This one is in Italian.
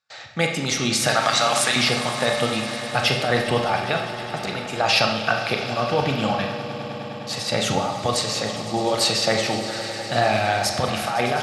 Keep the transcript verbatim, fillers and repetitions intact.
Mettimi su Instagram, sarò felice e contento di accettare il tuo tag, altrimenti lasciami anche una tua opinione, se sei su Apple, se sei su Google, se sei su eh, Spotify.